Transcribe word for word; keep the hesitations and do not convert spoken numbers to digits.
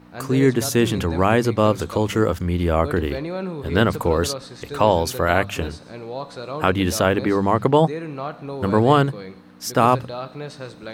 clear decision to rise above the culture of mediocrity. And then, of course, it calls for action. How do you decide to be remarkable? Number one, stop